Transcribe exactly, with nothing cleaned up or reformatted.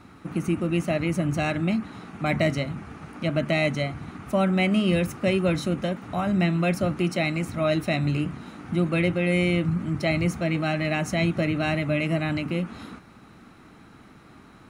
किसी को भी सारे संसार में बांटा जाए या बताया जाए। फॉर मैनी ईयर्स, कई वर्षों तक, all members of the Chinese royal family, जो बड़े बड़े चाइनीज़ परिवार है, राजशाही परिवार है, बड़े घराने के,